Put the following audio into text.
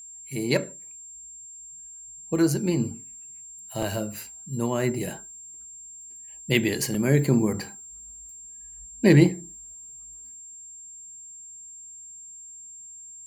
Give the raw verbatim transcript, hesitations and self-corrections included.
Yep. What does it mean? I have no idea. Maybe it's an American word. Maybe.